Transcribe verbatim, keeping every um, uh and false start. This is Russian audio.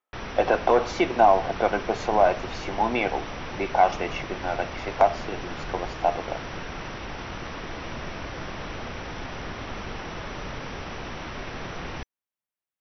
Это тот сигнал, который посылается всему миру при каждой очередной ратификации Римского статута.